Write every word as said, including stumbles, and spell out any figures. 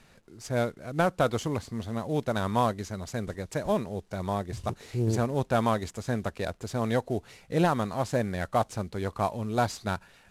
se näyttäytyy sulle semmoisena uutena ja maagisena sen takia, että se on uutta ja maagista. Mm. Ja se on uutta ja maagista sen takia, että se on joku elämän asenne ja katsanto, joka on läsnä